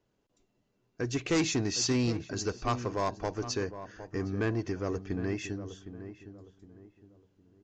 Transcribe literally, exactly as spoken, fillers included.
Education is seen as the path of our poverty in many developing nations.